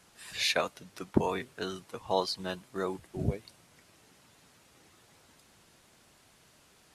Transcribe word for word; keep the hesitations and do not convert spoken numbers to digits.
shouted the boy as the horsemen rode away.